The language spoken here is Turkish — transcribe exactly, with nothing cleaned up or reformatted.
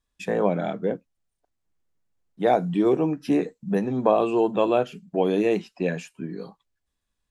şey var abi. Ya diyorum ki benim bazı odalar boyaya ihtiyaç duyuyor.